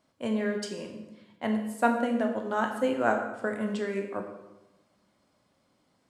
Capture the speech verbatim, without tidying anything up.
in your routine, and it's something that will not set you up for injury or